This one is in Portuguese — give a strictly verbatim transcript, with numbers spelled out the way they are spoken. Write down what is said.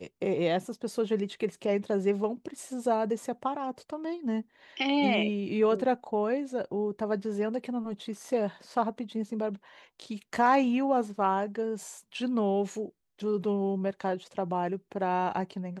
e- e- essas pessoas de elite que eles querem trazer vão precisar desse aparato também, né? É, E, e outra coisa, o tava dizendo aqui na notícia, só rapidinho assim, Bárbara, que caiu as vagas de novo do, do mercado de trabalho para aqui na Inglaterra.